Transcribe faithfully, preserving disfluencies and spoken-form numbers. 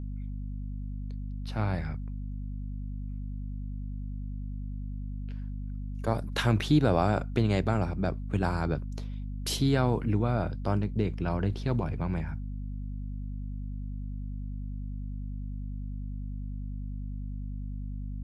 ใช่ครับก็ทางพี่แบบว่าเป็นยังไงบ้างเหรอครับแบบเวลาแบบเที่ยวหรือว่าตอนเด็กๆเราได้เที่ยวบ่อยบ้างไหมครับ